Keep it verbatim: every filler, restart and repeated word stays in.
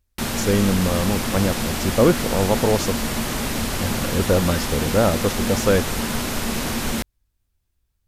Именно, ну, понятно, цветовых вопросов, это одна история, да, а то, что касается